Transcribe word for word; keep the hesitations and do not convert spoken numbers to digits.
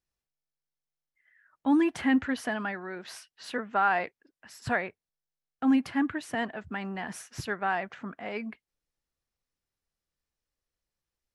Only ten percent of my roofs survived, sorry, only ten percent of my nests survived from egg